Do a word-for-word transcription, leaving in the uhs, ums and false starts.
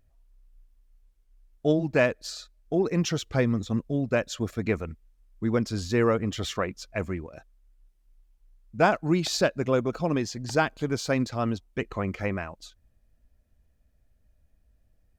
All debts, all interest payments on all debts were forgiven. We went to zero interest rates everywhere. That reset the global economy. It's exactly the same time as Bitcoin came out.